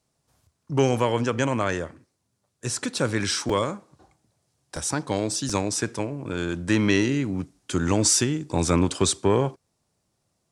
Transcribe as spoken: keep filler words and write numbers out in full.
Bon, on va revenir bien en arrière. Est-ce que tu avais le choix, t'as cinq ans, six ans, sept ans, euh, d'aimer ou te lancer dans un autre sport?